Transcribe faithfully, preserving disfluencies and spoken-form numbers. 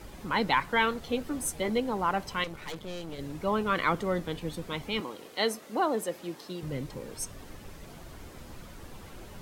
My background came from spending a lot of time hiking and going on outdoor adventures with my family, as well as a few key mentors.